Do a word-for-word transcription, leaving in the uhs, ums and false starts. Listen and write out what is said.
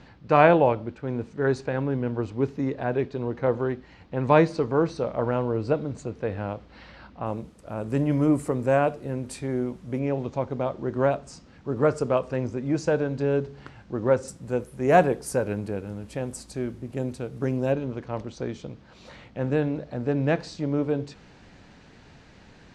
dialogue between the various family members with the addict in recovery, and vice versa around resentments that they have. Um, uh, then you move from that into being able to talk about regrets. Regrets about things that you said and did, regrets that the addict said and did, and a chance to begin to bring that into the conversation. And then, and then next you move into